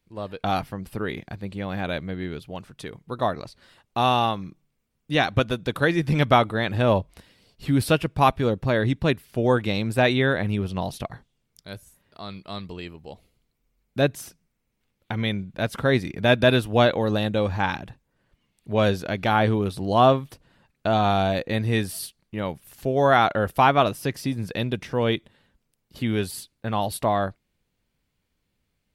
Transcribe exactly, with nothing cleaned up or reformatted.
Love it. Uh, from three. I think he only had a, maybe it was one for two. Regardless. Um, yeah, but the, the crazy thing about Grant Hill, he was such a popular player. He played four games that year, and he was an all-star. That's un- unbelievable. That's, I mean, that's crazy. That That is what Orlando had, was a guy who was loved uh, in his, you know, four out or five out of six seasons in Detroit. He was an all-star.